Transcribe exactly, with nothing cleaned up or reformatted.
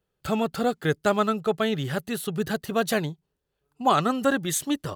ପ୍ରଥମ ଥର କ୍ରେତାମାନଙ୍କ ପାଇଁ ରିହାତି ସୁବିଧା ଥିବା ଜାଣି ମୁଁ ଆନନ୍ଦରେ ବିସ୍ମିତ।